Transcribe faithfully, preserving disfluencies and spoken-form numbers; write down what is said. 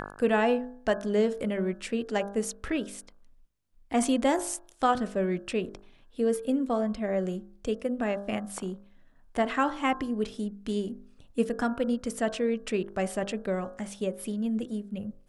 Could I but live in a retreat like this priest? As he thus thought of a retreat, he was involuntarily taken by a fancy that how happy would he be if accompanied to such a retreat by such a girl as he had seen in the evening,